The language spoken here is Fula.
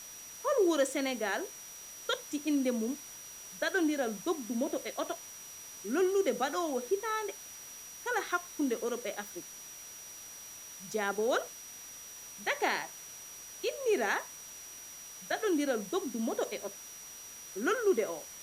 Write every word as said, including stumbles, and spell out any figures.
hol wuro Sénégal totti inde mum daɗodiral doggu moto e oto lollude baɗowo hitande kala hakkunde Europe e Afrique. Jaabowol Dakar innira daɗodiral doggu moto e oto lollude o